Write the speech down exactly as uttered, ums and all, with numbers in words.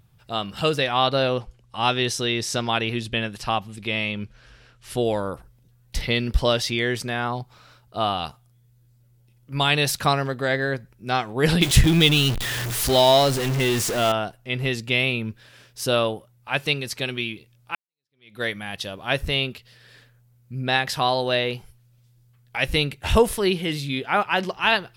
Um, Jose Aldo, obviously somebody who's been at the top of the game for ten plus years now. Uh, minus Conor McGregor, not really too many flaws in his uh, in his game. So I think it's going to be I think it's going to be a great matchup. I think Max Holloway. I think hopefully his I I I